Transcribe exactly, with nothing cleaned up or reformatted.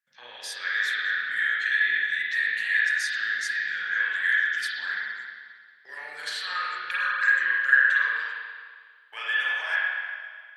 Paul slaves are going to be okay. The tin cans and strings seem to have held together this morning. Well, this side of the dirt did look bare, Doug. Well, you know what?